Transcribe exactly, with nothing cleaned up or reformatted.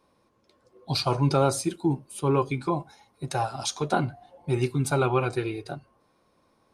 Oso arrunta da zirku, zoologiko eta, askotan, medikuntza laborategietan.